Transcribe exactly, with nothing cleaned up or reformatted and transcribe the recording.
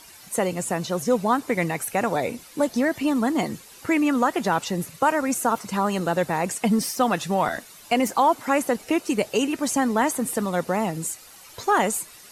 Setting essentials you'll want for your next getaway, like European linen, premium luggage options, buttery soft Italian leather bags, and so much more. And is all priced at fifty to eighty percent less than similar brands. Plus,